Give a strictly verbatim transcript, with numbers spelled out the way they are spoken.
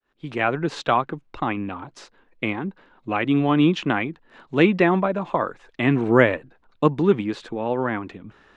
He gathered a stalk of pine knots, and, lighting one each night, lay down by the hearth and read, oblivious to all around him.